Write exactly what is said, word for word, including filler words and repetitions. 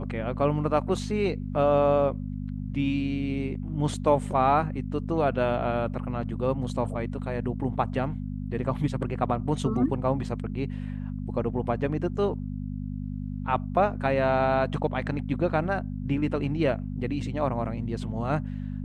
Oke, okay, kalau menurut aku sih uh, di Mustafa itu tuh ada uh, terkenal juga. Mustafa itu kayak dua puluh empat jam. Jadi kamu bisa pergi kapanpun, subuh pun kamu bisa pergi, buka dua puluh empat jam. Itu tuh apa kayak cukup ikonik juga karena di Little India. Jadi isinya orang-orang India semua.